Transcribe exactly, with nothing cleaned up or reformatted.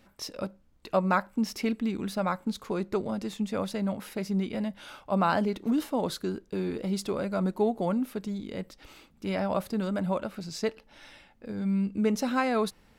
og, og magtens tilblivelse og magtens korridorer, det synes jeg også er enormt fascinerende og meget lidt udforsket øh, af historikere med gode grunde, fordi at det er jo ofte noget, man holder for sig selv. Øhm, men så har jeg jo